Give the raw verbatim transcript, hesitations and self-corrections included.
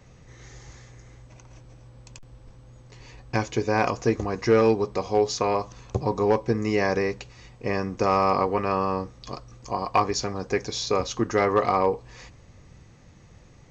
After that, I'll take my drill with the hole saw. I'll go up in the attic, and uh, I want to, uh, obviously I'm going to take this uh, screwdriver out.